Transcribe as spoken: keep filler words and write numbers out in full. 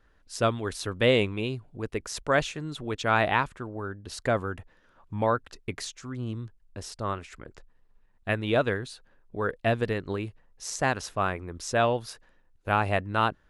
Some were surveying me with expressions which I afterward discovered marked extreme astonishment, and the others were evidently satisfying themselves that I had not